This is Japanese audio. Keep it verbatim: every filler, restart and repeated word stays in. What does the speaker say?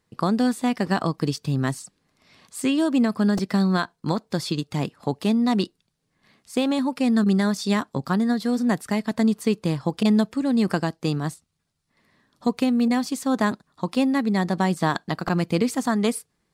近藤沙耶香がお送りしています。水曜日のこの時間はもっと知りたい保険ナビ。生命保険の見直しやお金の上手な使い方について保険のプロに伺っています。保険見直し相談、保険ナビのアドバイザー、中亀照久さんです。